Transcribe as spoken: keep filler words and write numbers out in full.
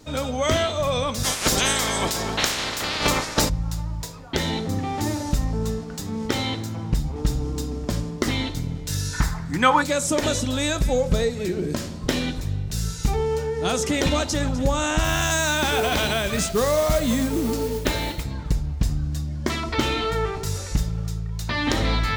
The world now. You know we got so much to live for, baby. I just can't watch it wine destroy you.